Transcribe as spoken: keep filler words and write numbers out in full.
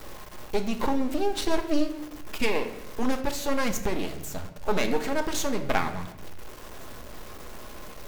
e di convincervi che una persona ha esperienza, o meglio, che una persona è brava.